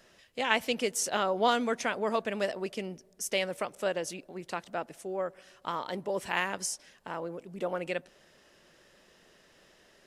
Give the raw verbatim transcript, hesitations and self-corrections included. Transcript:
Yeah, I think it's uh, one we're trying. We're hoping that we can stay on the front foot, as we've talked about before, uh, in both halves. Uh, we we don't want to get a